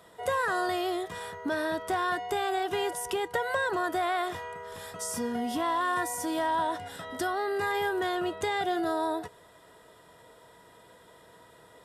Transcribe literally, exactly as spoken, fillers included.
Darling またテレビつけたままですやすやどんな夢見てるの